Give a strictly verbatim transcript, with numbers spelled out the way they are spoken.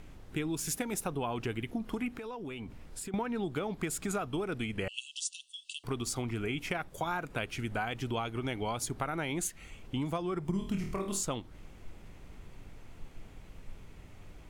pelo Sistema Estadual de Agricultura e pela U E M. Simone Lugão, pesquisadora do I D E A. A produção de leite é a quarta atividade do agronegócio paranaense em valor bruto de produção.